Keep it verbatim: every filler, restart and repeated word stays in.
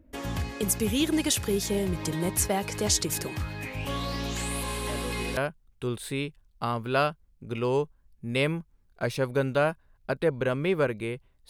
Inspirierende Gespräche mit dem Netzwerk der Stiftung. ਤੁਲਸੀ, ਆਂਵਲਾ, ਗਲੋ, ਨਿੰਮ, ਅਸ਼ਵਗੰਧਾ ਅਤੇ ਬ੍ਰਹਮੀ ਵਰਗੇ